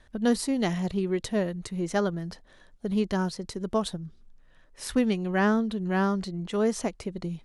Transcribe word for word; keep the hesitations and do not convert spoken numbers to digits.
But no sooner had he returned to his element than he darted to the bottom, swimming round and round in joyous activity.